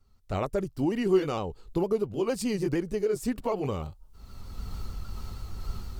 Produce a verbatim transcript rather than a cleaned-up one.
তাড়াতাড়ি তৈরি হয়ে নাও, তোমাকে তো বলেছি যে দেরিতে গেলে সিট পাবো না।